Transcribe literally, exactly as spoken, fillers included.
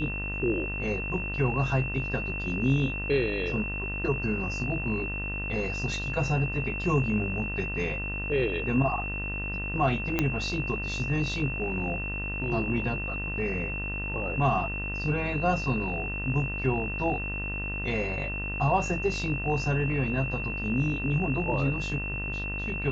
えー、仏教が入ってきたときに、えー、その仏教というのはすごく、えー、組織化されてて、教義も持ってて、えー、で、まあ、まあ言ってみれば神道って自然信仰の類だったので、うんはい、まあ、それがその仏教と、えー、合わせて信仰されるようになったときに、日本独自の宗教、はい、宗教